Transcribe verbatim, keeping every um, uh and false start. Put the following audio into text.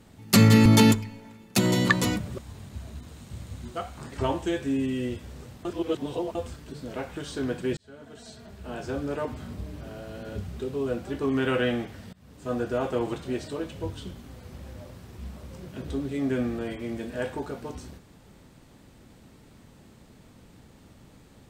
Ja, de klant die had, dus een rackcluster met twee servers, A S M erop, uh, dubbel en triple mirroring van de data over twee storage boxen. En toen ging de, ging de airco kapot.